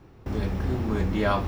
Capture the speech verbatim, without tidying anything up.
เดือนครึ่งหมื่นเดียว